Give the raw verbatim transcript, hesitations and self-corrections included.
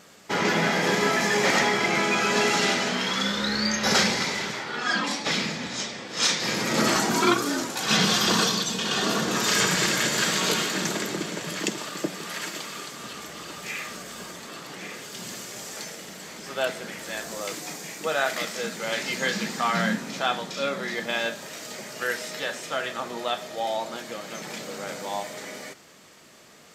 So that's an example of what Atmos is, right? You heard the car travel over your head versus just starting on the left wall and then going over to the right wall.